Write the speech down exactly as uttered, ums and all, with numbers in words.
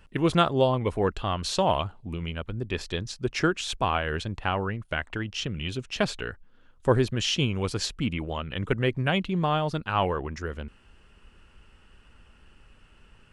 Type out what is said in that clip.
It was not long before Tom saw, looming up in the distance, the church spires and towering factory chimneys of Chester, for his machine was a speedy one and could make ninety miles an hour when driven.